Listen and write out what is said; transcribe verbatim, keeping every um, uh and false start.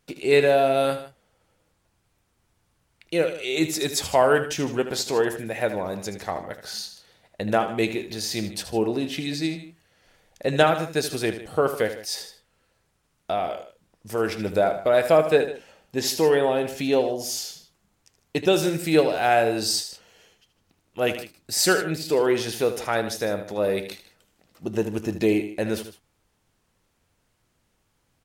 it uh you know it's it's hard to rip a story from the headlines in comics and not make it just seem totally cheesy. And not that this was a perfect uh, version of that, but I thought that this storyline feels, it doesn't feel as, like, certain stories just feel time-stamped, like, with the, with the date, and this